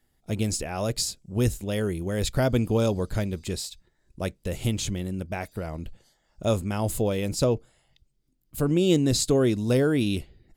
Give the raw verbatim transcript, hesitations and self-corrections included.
against Alex with Larry, whereas Crabbe and Goyle were kind of just like the henchmen in the background of Malfoy. And so for me in this story, Larry